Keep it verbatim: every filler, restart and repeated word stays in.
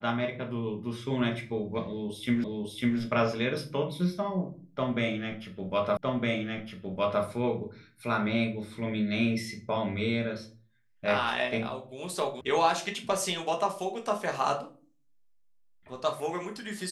da América do, do Sul, né? Tipo, os times, os times brasileiros todos estão tão bem, né? Tipo, Bota, tão bem, né? Tipo, Botafogo, Flamengo, Fluminense, Palmeiras. É, Ah, é, tem, alguns, alguns. Eu acho que, tipo assim, o Botafogo tá ferrado. O Botafogo é muito difícil